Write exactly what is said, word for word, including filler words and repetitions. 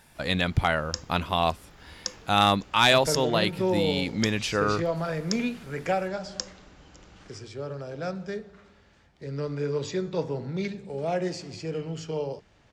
in Empire on Hoth. Um, I also like the miniature. Se lleva más de mil recargas que se llevaron adelante, en donde doscientos dos mil hogares hicieron uso